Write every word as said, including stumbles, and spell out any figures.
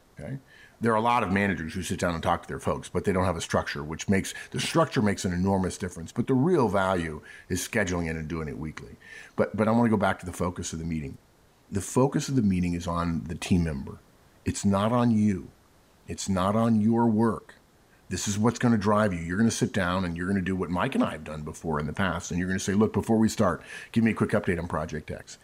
Okay. There are a lot of managers who sit down and talk to their folks, but they don't have a structure, which makes the structure makes an enormous difference. But the real value is scheduling it and doing it weekly. But but I want to go back to the focus of the meeting. The focus of the meeting is on the team member. It's not on you. It's not on your work. This is what's going to drive you. You're going to sit down and you're going to do what Mike and I have done before in the past. And you're going to say, look, before we start, give me a quick update on Project X.